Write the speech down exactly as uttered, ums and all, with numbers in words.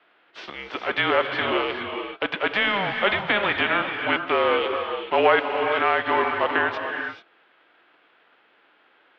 I do have to, uh, I, I do, I do family dinner with, uh, my wife and I go over to my parents'